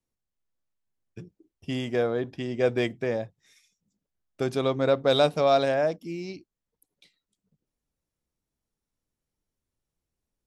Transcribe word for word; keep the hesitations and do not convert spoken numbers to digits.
ठीक है भाई, ठीक है, देखते हैं। तो चलो, मेरा पहला सवाल है कि